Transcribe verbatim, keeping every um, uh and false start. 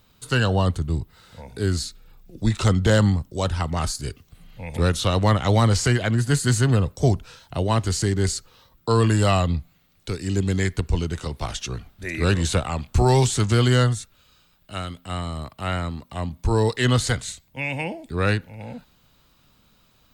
thing I want to do oh. is we condemn what Hamas did. Mm-hmm. Right? So I want I want to say, and this, this is even a quote, I want to say this early on to eliminate the political posturing. You right? Go. You say, I'm pro-civilians and uh, I am I'm pro-innocence. Mm-hmm. Right? Mm-hmm.